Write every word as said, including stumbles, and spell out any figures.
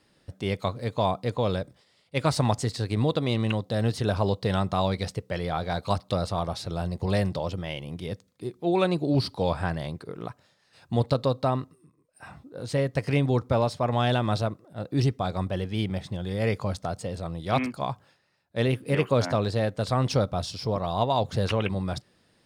Eka, eka, ekoille, ekassa matsissakin muutamia minuutteja, ja nyt sille haluttiin antaa oikeasti peliaikaa ja katsoa ja saada sellainen niin kuin lentoa se meininki. Et Ulle niin kuin uskoo häneen kyllä. Mutta tota, se, että Greenwood pelasi varmaan elämänsä ysipaikan peli viimeksi, niin oli erikoista, että se ei saanut jatkaa. Mm. Eli erikoista oli se, että Sancho ei päässyt suoraan avaukseen, se oli mun mielestä